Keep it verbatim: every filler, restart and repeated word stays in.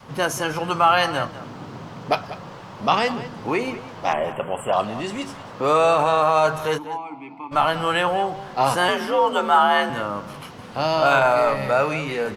Putain, c'est un jour de marraine. Bah, marraine? Oui. Bah, t'as pensé à ramener des huîtres? Oh, très drôle, mais pas marraine Molero. Ah. C'est un jour de marraine. Ah, euh, okay. Bah oui. Euh...